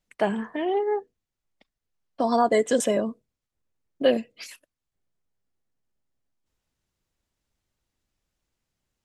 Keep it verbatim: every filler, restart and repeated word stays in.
딸, 저 하나 내주세요. 네.